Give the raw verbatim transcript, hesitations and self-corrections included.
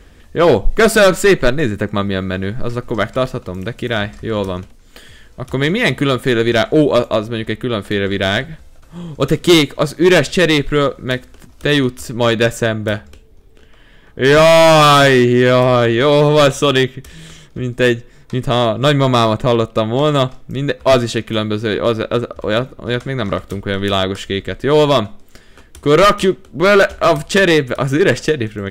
Jó, köszönöm szépen, nézzétek már milyen menő. Az akkor megtarthatom, de király, jól van. Akkor még milyen különféle virág? Ó, az mondjuk egy különféle virág. Ott egy kék, az üres cserépről meg te jutsz majd eszembe. Jaj, jaj, jó van Sonic. Mint egy, mintha nagymamámat hallottam volna. Minden, az is egy különböző, az, az, olyat, olyat még nem raktunk, olyan világos kéket. Jól van. Akkor rakjuk bele a cserépbe, az üres cserépről meg